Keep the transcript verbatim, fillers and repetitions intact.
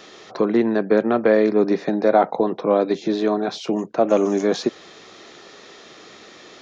Lynn Bernabei lo difenderà contro la decisione assunta dall'Università